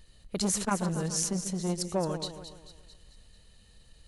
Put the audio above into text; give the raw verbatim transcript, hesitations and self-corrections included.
It is fathomless since it is God.